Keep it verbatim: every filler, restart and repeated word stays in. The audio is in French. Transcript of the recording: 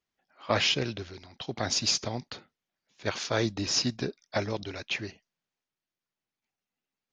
Rachel devenant trop insistante, Fairfax décide alors de la tuer.